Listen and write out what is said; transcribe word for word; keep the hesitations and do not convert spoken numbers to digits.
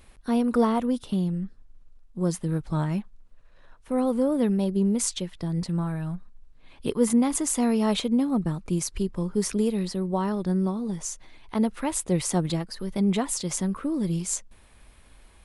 "I am glad we came," was the reply, "for although there may be mischief done tomorrow, it was necessary I should know about these people whose leaders are wild and lawless, and oppress their subjects with injustice and cruelties."